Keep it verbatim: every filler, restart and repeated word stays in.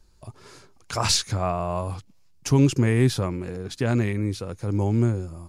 og græskar og tunge smage som øh, stjerneanis og kardemomme og